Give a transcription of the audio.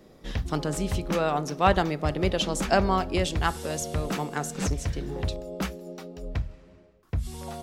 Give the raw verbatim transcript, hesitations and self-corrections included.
Fantasiefigur und so weiter. Mir bei den Meterschoss immer irgendetwas, wo man ausgesetzt hat.